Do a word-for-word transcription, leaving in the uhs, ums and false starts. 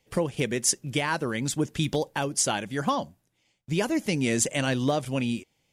prohibits gatherings with people outside of your home. The other thing is, and I loved when he